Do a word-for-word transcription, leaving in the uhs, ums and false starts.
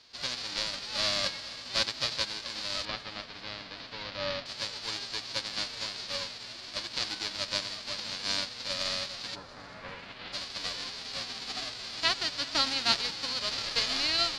Captain just told me about your cool little spin move.